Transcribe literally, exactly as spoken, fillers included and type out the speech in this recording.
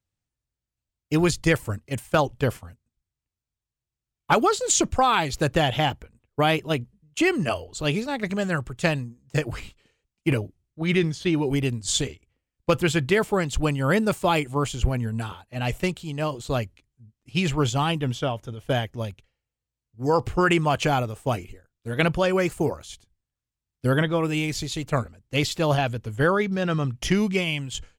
It was different. It felt different. I wasn't surprised that that happened, right? Like, Jim knows. Like, he's not going to come in there and pretend that we, you know, we didn't see what we didn't see. But there's a difference when you're in the fight versus when you're not. And I think he knows, like, he's resigned himself to the fact, like, we're pretty much out of the fight here. They're going to play Wake Forest. They're going to go to the A C C tournament. They still have, at the very minimum, two games